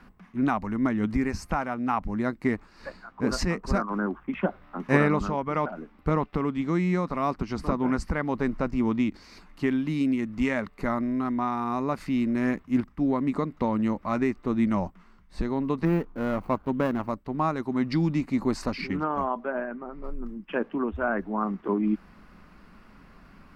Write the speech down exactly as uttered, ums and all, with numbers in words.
il Napoli, o meglio di restare al Napoli, anche eh, ancora, se ancora non è ufficiale. Eh, lo so, però, però te lo dico io, tra l'altro c'è stato un estremo tentativo di Chiellini e di Elkan, ma alla fine il tuo amico Antonio ha detto di no. Secondo te eh, ha fatto bene, ha fatto male? Come giudichi questa scelta? No, beh, ma, ma cioè, tu lo sai quanto io